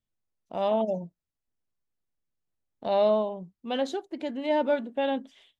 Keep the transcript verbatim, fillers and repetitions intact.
اه اه، ما انا شفت كده ليها برضو فعلا